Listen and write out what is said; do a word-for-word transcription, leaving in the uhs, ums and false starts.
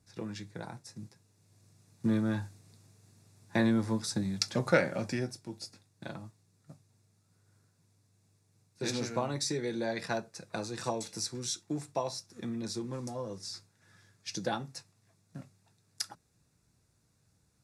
elektronische Geräte sind. Nicht mehr, haben nicht mehr funktioniert. Okay, ah, die hat es geputzt. Ja. Das war noch spannend, weil ich, hat, also ich habe auf das Haus aufgepasst in einem Sommer mal als Student. Ja.